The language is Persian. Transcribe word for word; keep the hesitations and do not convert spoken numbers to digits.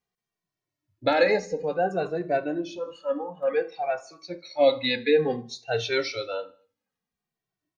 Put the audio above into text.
برای استفاده از اعضای بدنشان همه و همه توسط کاگبه منتشر شدند.